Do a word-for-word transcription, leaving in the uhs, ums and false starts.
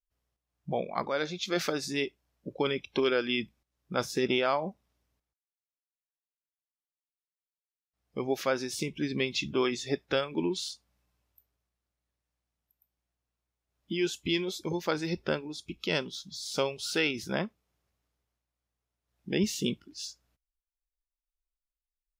Bom, agora a gente vai fazer o conector ali na serial. Eu vou fazer simplesmente dois retângulos. E os pinos eu vou fazer retângulos pequenos. São seis, né? Bem simples.